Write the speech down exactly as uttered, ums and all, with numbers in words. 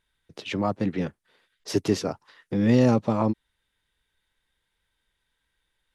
Je me rappelle bien. C'était ça. Mais apparemment,